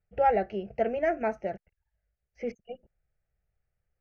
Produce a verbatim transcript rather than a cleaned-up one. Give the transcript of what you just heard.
Puntual aquí. Terminas máster. Sí, sí.